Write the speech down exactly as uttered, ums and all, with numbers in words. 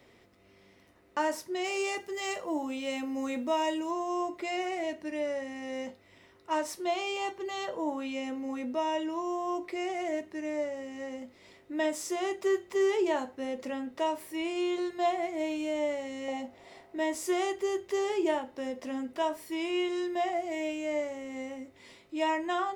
Asmeye pneuje mój baluke pre, asmeye pneuje mój baluke pre, mesetet ja petranta filmeje, mesetet ja petranta filmeje, jarna